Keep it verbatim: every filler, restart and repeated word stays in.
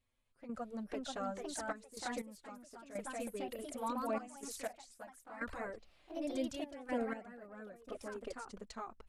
Crinkled limpid shells sparsely strewn stalks of dry seaweed with long voices stretched like far apart, and indeed they feel rather heroic before he gets to the top.